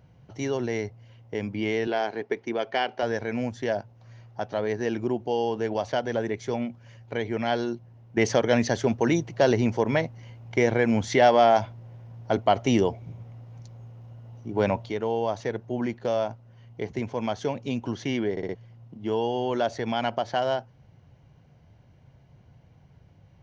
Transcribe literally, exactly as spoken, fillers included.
partido le envié la respectiva carta de renuncia a través del grupo de WhatsApp de la dirección regional de esa organización política. Les informé que renunciaba al partido. Y bueno, quiero hacer pública esta información. Inclusive, yo la semana pasada